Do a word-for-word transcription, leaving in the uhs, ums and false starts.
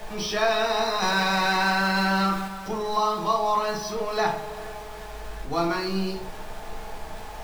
شاقوا الله ورسوله ومن